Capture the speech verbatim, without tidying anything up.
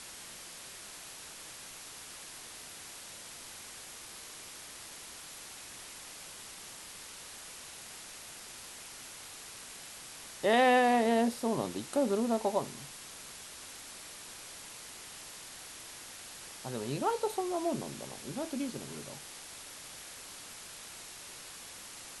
えー、えー、そうなんだ。一回どれぐらいかかるの？あ、でも意外とそんなもんなんだな。意外とリーズナブルだ。